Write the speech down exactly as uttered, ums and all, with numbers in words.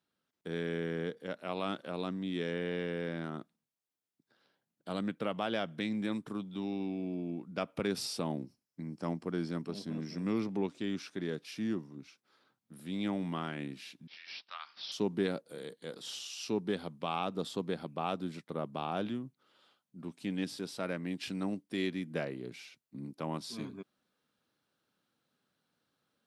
é, ela, ela me é... ela me trabalha bem dentro do, da pressão. Então, por exemplo, assim, uhum. os meus bloqueios criativos vinham mais de estar sober, é, soberbada, soberbado de trabalho do que necessariamente não ter ideias. Então, assim, uhum.